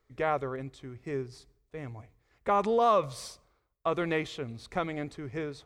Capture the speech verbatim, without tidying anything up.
to gather into His family. God loves other nations coming into His